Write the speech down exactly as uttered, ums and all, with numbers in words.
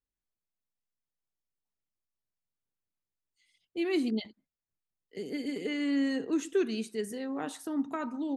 Imagina, eh, eh, eh, os turistas, eu acho que são um bocado loucos.